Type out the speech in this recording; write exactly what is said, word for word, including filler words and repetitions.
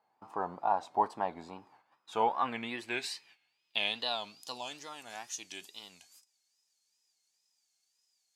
from uh, Sports Magazine. So I'm going to use this. And um, the line drawing I actually did in